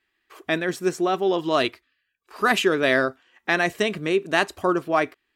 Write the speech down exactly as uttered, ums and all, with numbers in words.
And there's this level of, like, pressure there, and I think maybe that's part of why